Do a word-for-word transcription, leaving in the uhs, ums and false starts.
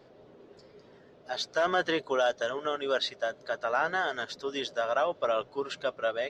Està matriculat en una universitat catalana en estudis de grau per al curs que prevé